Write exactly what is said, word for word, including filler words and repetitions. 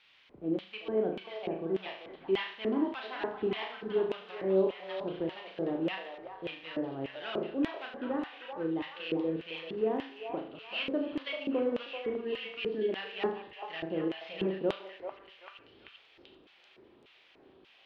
En este tipo de noticias de la Coruña, la semana pasada Pilar subió por correo sorpresa todavía el programa de Valladolid. Una factura en la que le decía cuatrocientos setenta y cinco euros por un edificio de la vida tras el semestre